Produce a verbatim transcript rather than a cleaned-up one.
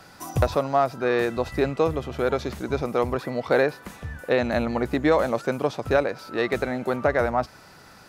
Ya son más de doscientos los usuarios inscritos entre hombres y mujeres en el municipio en los centros sociales, y hay que tener en cuenta que además